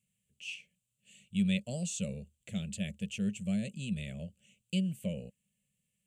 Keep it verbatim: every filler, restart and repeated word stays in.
You may also contact the church via email info